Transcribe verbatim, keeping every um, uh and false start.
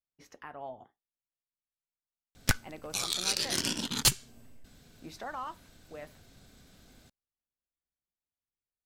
at all. And it goes something like this. You start off with